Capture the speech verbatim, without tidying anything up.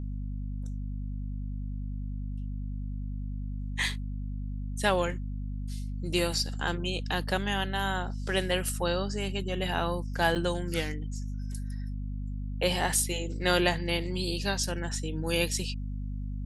Sabor. Dios, a mí acá me van a prender fuego si es que yo les hago caldo un viernes. Es así, no, las nen, mis hijas son así, muy exigentes.